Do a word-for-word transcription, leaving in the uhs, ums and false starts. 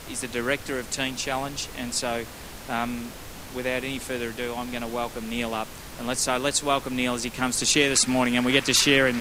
is the director of Teen Challenge, and so um, without any further ado, I'm going to welcome Neil up. And let's so let's welcome Neil as he comes to share this morning, and we get to share in